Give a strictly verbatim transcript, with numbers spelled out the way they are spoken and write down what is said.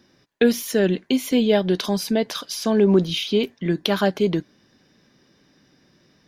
Eux seuls essayèrent de transmettre sans le modifier le karaté de